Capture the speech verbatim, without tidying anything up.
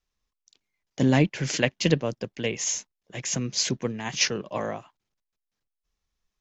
The light reflected about the place like some supernatural aura.